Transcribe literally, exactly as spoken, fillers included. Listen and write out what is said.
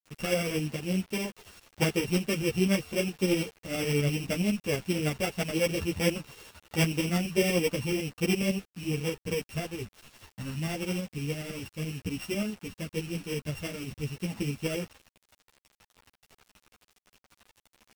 fachada del Ayuntamiento, cuatrocientas vecinas frente al Ayuntamiento, aquí en la Plaza Mayor de Gijón, condenando lo que ha sido un crimen irreprochable a la madre que ya está en prisión, que está pendiente de pasar a disposición judicial